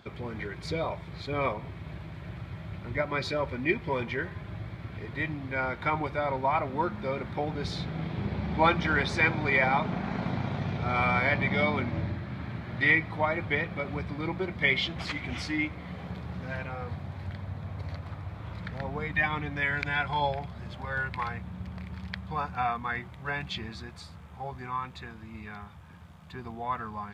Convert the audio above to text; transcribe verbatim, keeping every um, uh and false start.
the plunger itself. So I've got myself a new plunger. It didn't uh, come without a lot of work though to pull this plunger assembly out. Uh, I had to go and dig quite a bit, but with a little bit of patience. You can see that um, well, way down in there in that hole is where my uh, my wrench is. It's holding on to the uh, to the water line.